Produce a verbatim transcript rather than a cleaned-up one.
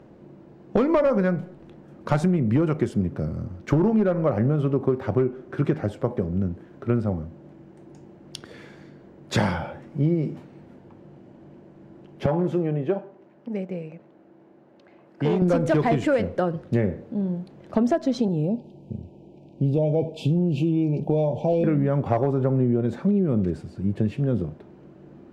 얼마나 그냥 가슴이 미어졌겠습니까? 조롱이라는 걸 알면서도 그걸 답을 그렇게 달 수밖에 없는 그런 상황. 자, 이 정승윤이죠? 네네. 그 이 인간 직접 발표했던 네. 음, 검사 출신이에요. 이자가 진실과 화해를 위한 과거사 정리위원회 상임위원도 했었어. 이천십 년서부터.